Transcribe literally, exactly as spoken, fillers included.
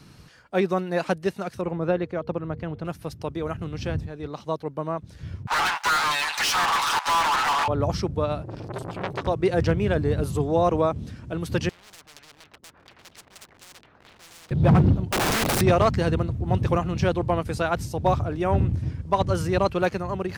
أيضا حدثنا أكثر. رغم ذلك يعتبر المكان متنفس طبيعي، ونحن نشاهد في هذه اللحظات ربما انتشار الخطر والعشب، وتصبح منطقة بيئة جميلة للزوار والمستجدين عن زيارات لهذه المنطقة. ونحن نشاهد ربما في ساعات الصباح اليوم بعض الزيارات، ولكن الأمر